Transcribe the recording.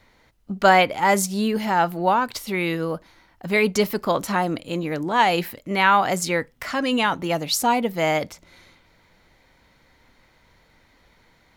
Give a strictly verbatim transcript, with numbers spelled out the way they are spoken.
But as you have walked through a very difficult time in your life, now as you're coming out the other side of it,